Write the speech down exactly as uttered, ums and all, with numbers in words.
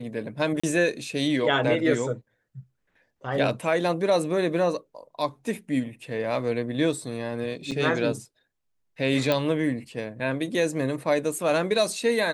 gidelim. Hem vize şeyi Ya yok, ne derdi yok. diyorsun? Ya Tayland. Tayland biraz böyle biraz aktif bir ülke ya, böyle biliyorsun yani şey Bilmez miyim? biraz heyecanlı bir ülke. Yani bir gezmenin faydası var. Hem biraz şey yani